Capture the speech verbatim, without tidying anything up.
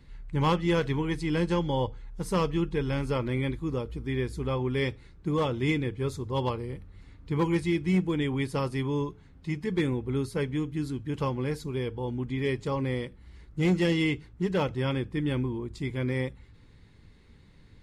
မြန်မာပြည်ဟာဒီမိုကရေစီလမ်းကြောင်းပေါ်အစပြုတက်လန်းစာနိုင်ငံတစ်ခုသာဖြစ်သေးတယ်ဆိုတာကိုလည်းသူကလေးနဲ့ပြောဆိုသွားပါတယ်ဒီမိုကရေစီအသီးအပွင့်တွေဝေစားစေဖို့ဒီတစ်ပင်ကိုဘယ်လိုစိုက်ပျိုးပြုစုပြုထောင်မလဲဆိုတဲ့အပေါ်မူတည်တဲ့အကြောင်းနဲ့ငြိမ်းချမ်းရေးမြစ်တာတရားနဲ့တည်မြဲမှုကိုအခြေခံတဲ့